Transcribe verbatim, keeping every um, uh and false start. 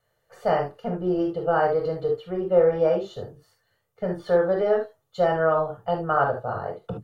set can be divided into three variations: conservative, general, and modified.